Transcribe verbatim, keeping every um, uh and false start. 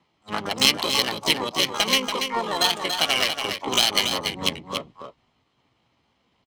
mandamiento del Antiguo Testamento como base para la estructura del movimiento.